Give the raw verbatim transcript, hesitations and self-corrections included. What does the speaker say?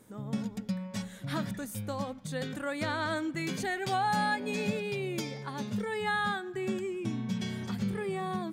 А хтось топче троянди червоні, а троянди, а троянди.